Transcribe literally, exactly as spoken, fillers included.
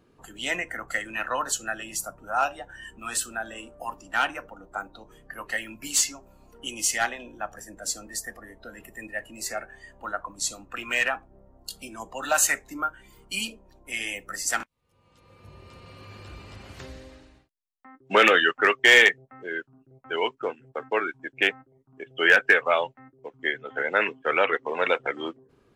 que viene. Creo que hay un error, es una ley estatutaria, no es una ley ordinaria, por lo tanto creo que hay un vicio inicial en la presentación de este proyecto de ley que tendría que iniciar por la comisión primera y no por la séptima, y eh, precisamente... Bueno, yo creo que eh, debo comenzar por decir que estoy aterrado porque nos habían anunciado la reforma de la salud